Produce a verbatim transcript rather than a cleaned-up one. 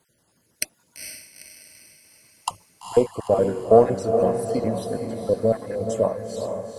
They provided warnings about thieves and to prevent themselves.